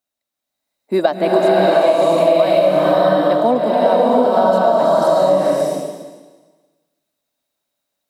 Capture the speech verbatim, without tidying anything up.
Hyvä teko ja kolkuttaa muuta taas.